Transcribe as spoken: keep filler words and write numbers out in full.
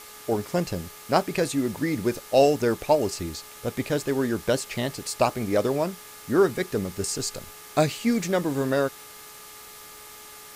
or Clinton, not because you agreed with all their policies, but because they were your best chance at stopping the other one, you're a victim of the system. A huge number of Americans